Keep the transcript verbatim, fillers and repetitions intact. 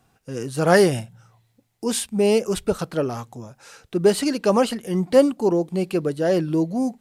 ذرائع ہیں اس میں اس پہ خطرہ لاحق ہوا. تو بیسیکلی کمرشل انٹینٹ کو روکنے کے بجائے لوگوں